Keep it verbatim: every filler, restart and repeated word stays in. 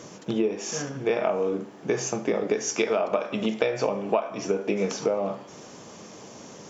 yes mm. then I will that's something I'll get scared lah but it depends on what is the thing as well lah